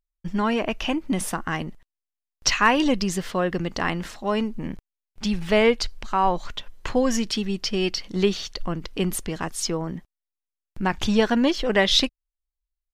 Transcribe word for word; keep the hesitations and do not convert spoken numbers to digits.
neue Erkenntnisse ein. Teile diese Folge mit deinen Freunden. Die Welt braucht Positivität, Licht und Inspiration. Markiere mich oder schick